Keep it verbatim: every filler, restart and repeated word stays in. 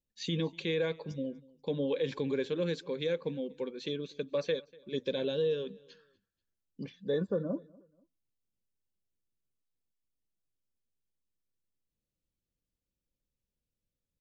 sino que era como, como el Congreso los escogía, como por decir, usted va a ser literal a dedo. Ush, denso, ¿no?